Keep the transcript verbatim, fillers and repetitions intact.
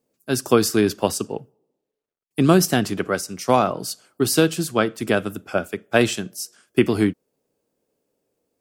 as closely as possible. In most antidepressant trials, researchers wait to gather the perfect patients, people who